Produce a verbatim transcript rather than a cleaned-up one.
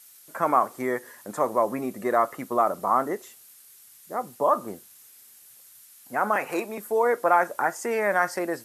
come out here and talk about we need to get our people out of bondage. Y'all bugging. Y'all might hate me for it, but I, I sit here and I say this